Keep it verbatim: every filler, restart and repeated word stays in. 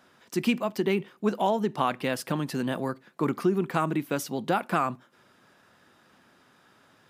To keep up to date with all the podcasts coming to the network, go to cleveland comedy festival dot com